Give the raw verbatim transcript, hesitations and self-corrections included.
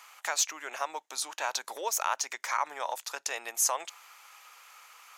Studio in Hamburg besucht. Er hatte großartige Cameo-Auftritte in den Songs